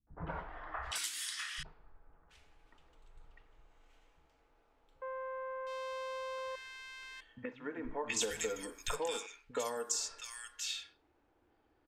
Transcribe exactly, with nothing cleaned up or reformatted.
It's really important it's that really the important court guards